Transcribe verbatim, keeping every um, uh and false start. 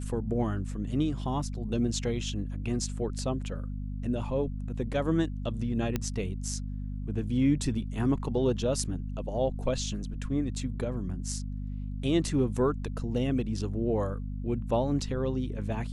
forborne from any hostile demonstration against Fort Sumter in the hope that the government of the United States, with a view to the amicable adjustment of all questions between the two governments, and to avert the calamities of war, would voluntarily evacuate